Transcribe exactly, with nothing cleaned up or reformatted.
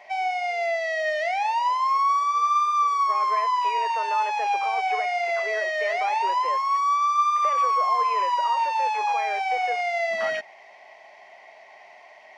Progress. Units on non-essential calls directed to clear and stand by to assist. Central to all units. Officers require assistance. Roger.